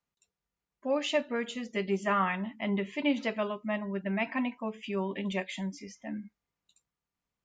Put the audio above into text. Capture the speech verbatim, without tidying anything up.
Porsche purchased the design and the finished development with the mechanical fuel injection system.